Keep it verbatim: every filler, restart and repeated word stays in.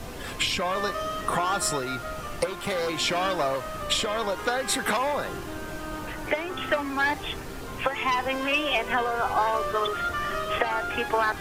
Charlotte Crossley, a k a. Charlo. Charlotte, thanks for calling. Thanks so much for having me, and hello to all those sad people out